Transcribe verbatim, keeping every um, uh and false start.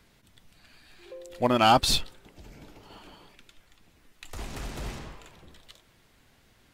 One in ops.